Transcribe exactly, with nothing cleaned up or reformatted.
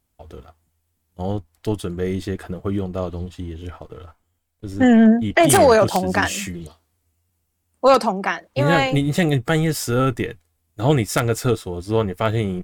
好的啦，然后多准备一些可能会用到的东西也是好的啦。就是以避免不时之需嘛。我有同感，因为你你像你半夜十二点，然后你上个厕所之后，你发现你